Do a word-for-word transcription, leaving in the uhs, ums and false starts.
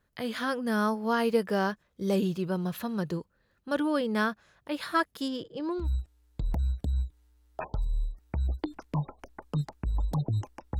ꯑꯩꯍꯥꯛꯅ ꯋꯥꯏꯔꯒ ꯂꯩꯔꯤꯕ ꯃꯐꯝ ꯑꯗꯨ ꯃꯔꯨꯑꯣꯏꯅ ꯑꯩꯍꯥꯛꯀꯤ ꯏꯃꯨꯡ